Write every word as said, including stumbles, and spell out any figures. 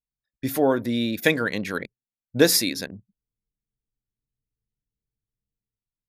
before the finger injury this season.